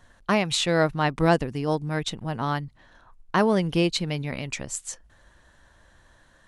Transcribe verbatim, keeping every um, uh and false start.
"I am sure of my brother," the old merchant went on. "I will engage him in your interests."